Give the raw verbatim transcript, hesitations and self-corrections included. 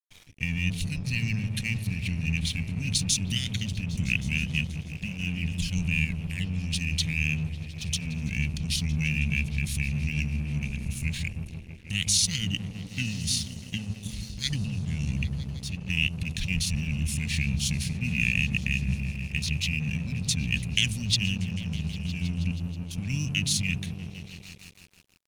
And it's like they're in a temperature and it's like, what's some that husband doing with you? Being able to come in hours at a time to do a personal wedding and if they really were really efficient. That said, it is incredibly rude to not be constantly refreshing social media and, and as Eugene alluded to, if every time you load, it's like